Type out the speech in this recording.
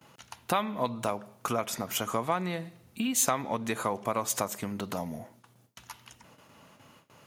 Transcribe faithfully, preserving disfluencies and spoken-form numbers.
Tam oddał klacz na przechowanie i sam odjechał parostatkiem do domu.